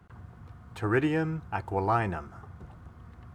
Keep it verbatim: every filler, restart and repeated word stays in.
Pteridium aquilinum.